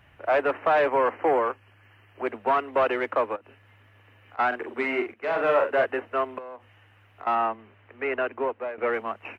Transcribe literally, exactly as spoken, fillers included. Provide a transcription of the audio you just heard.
either five or four, with one body recovered. And we gather that this number um, may not go up by very much.